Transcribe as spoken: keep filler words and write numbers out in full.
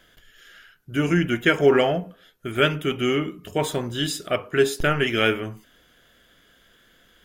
deux rue de Keraulan, vingt-deux, trois cent dix à Plestin-les-Grèves